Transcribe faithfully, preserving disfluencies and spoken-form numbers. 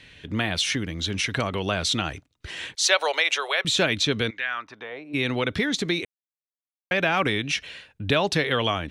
Mass shootings in Chicago last night. Several major websites have been down today in what appears to be a outage. Delta Airlines